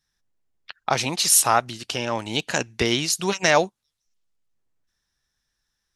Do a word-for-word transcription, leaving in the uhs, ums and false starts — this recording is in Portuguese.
A gente sabe de quem é a Nika desde o Enel.